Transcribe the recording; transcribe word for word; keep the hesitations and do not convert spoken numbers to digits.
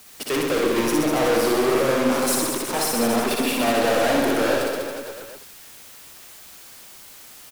Ich denke da gewesen, aber so ähm, hat es gut gepasst und dann habe ich mich mal da reingehört.